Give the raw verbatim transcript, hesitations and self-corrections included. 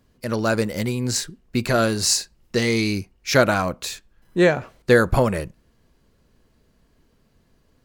in eleven innings because they shut out yeah. their opponent.